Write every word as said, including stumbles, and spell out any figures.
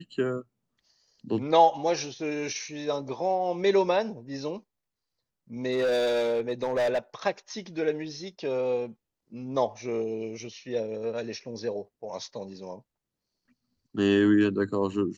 Euh, donc... Non, moi je, je suis un grand mélomane, disons, mais, euh, mais dans la, la pratique de la musique, euh, non, je, je suis à, à l'échelon zéro pour l'instant, disons. Hein. Mais oui, d'accord, je,